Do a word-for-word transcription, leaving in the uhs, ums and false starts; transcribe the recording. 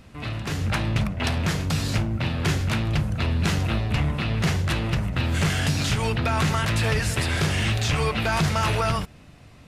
True about my taste, true about my wealth.